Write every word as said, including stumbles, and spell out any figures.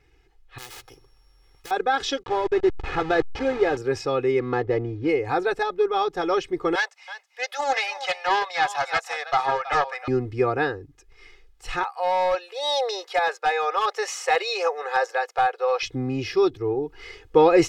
هستیم. در بخش قابل توجهی از رساله مدنیه حضرت عبدالبها تلاش می‌کنند بدون اینکه نامی از حضرت بهاءالله به میون بیارند تعالیمی که از بیانات صریح اون حضرت برداشت میشد رو با